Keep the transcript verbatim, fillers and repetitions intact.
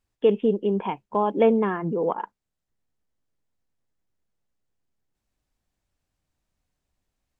เกนชินอิมแพคก็เล่นนานอยู่อ่ะ